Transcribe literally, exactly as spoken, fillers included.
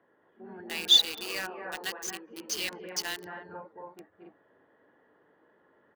w'umunayigeriya wanatsindiye igihembo cya Nobel